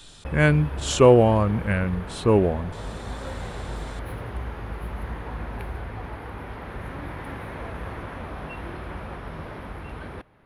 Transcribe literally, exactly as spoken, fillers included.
and so on and so on.